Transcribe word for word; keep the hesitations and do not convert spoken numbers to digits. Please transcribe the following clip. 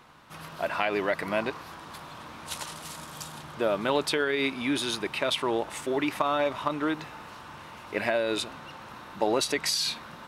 I'd highly recommend it. The military uses the Kestrel forty-five hundred. It has ballistics